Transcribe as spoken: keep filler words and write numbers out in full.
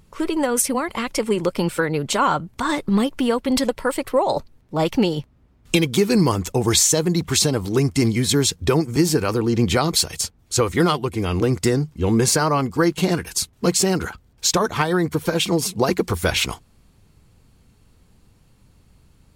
including those who aren't actively looking for a new job, but might be open to the perfect role, like me. In a given month, over seventy percent of LinkedIn users don't visit other leading job sites. So if you're not looking on LinkedIn, you'll miss out on great candidates, like Sandra. Start hiring professionals like a professional.